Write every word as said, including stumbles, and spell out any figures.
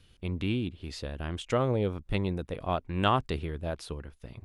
"Indeed," he said, "I am strongly of opinion that they ought not to hear that sort of thing.